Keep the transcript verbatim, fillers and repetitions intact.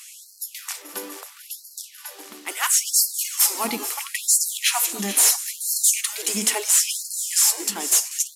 Ein herzliches Willkommen zum heutigen Podcast Wissenschaften der Zeit und die Digitalisierung des Gesundheitswesens.